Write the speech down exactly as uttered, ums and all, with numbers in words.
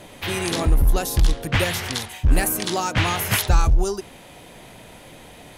Feeding on the flesh of a pedestrian. Nessie lock, monster stock, Willie.